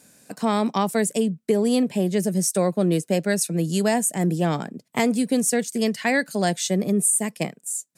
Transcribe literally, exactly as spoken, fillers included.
dot com offers a billion pages of historical newspapers from the U S and beyond, and you can search the entire collection in seconds.